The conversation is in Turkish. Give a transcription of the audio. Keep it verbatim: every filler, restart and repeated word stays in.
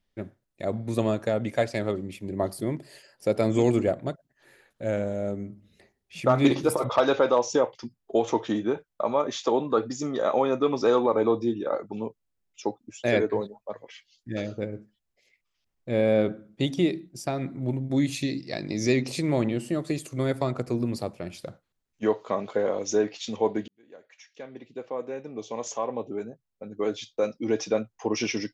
Ya bu zamana kadar birkaç tane yapabilmişimdir maksimum. Zaten zordur yapmak. Ee, Ben bir şimdi iki defa kale fedası yaptım. O çok iyiydi. Ama işte onu da bizim ya, oynadığımız Elo'lar Elo değil ya. Bunu çok üst seviyede evet, oynayanlar var. evet, evet. Ee, peki sen bunu bu işi yani zevk için mi oynuyorsun yoksa hiç turnuvaya falan katıldın mı satrançta? Yok kanka ya. Zevk için hobi gibi. Ya küçükken bir iki defa denedim de sonra sarmadı beni. Hani böyle cidden üretilen proje çocuk